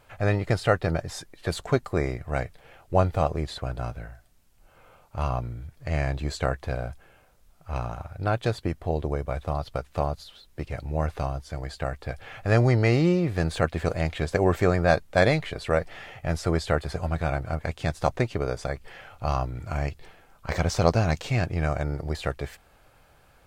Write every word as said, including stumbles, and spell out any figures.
And then you can start to just quickly, right, one thought leads to another. Um, and you start to uh, not just be pulled away by thoughts, but thoughts beget more thoughts, and we start to, and then we may even start to feel anxious, that we're feeling that, that anxious, right? And so we start to say, oh my God, I'm, I can't stop thinking about this. I, um, I, I got to settle down. I can't, you know, and we start to